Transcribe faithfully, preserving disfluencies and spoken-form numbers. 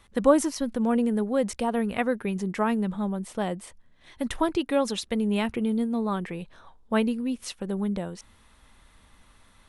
The boys have spent the morning in the woods gathering evergreens and drawing them home on sleds, and twenty girls are spending the afternoon in the laundry, winding wreaths for the windows.